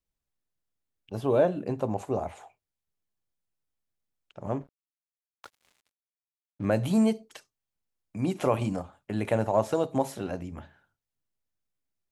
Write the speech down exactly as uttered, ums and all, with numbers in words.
ده سؤال انت المفروض عارفه. تمام. مدينة ميت رهينة اللي كانت عاصمة مصر القديمة.